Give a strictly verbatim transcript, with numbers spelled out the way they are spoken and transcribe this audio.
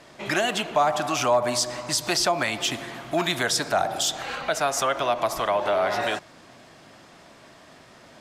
Grande parte dos jovens, especialmente universitários. Essa ação é pela Pastoral da Juventude.